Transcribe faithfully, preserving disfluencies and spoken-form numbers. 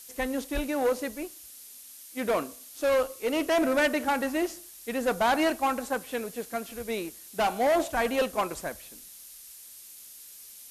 Can you still give O C P? You don't. So anytime rheumatic heart disease, it is a barrier contraception which is considered to be the most ideal contraception.